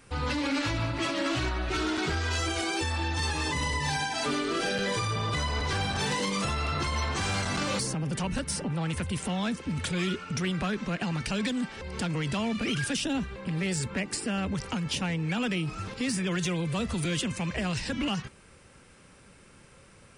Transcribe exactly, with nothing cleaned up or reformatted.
Some of the top hits of nineteen fifty-five include Dreamboat by Al McCogan, Dungaree Doll by Eddie Fisher, and Les Baxter with Unchained Melody. Here's the original vocal version from Al Hibbler.